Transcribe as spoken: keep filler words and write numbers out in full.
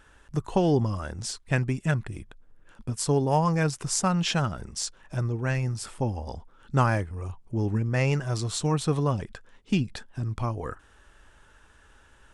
The coal mines can be emptied, but so long as the sun shines and the rains fall, Niagara will remain as a source of light, heat, and power.